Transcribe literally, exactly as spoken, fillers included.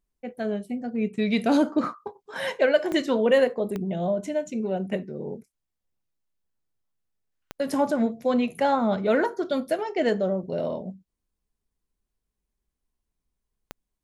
겠다는 생각이 들기도 하고 연락한 지 좀 오래됐거든요, 친한 친구한테도. 그 자주 못 보니까 연락도 좀 뜸하게 되더라고요.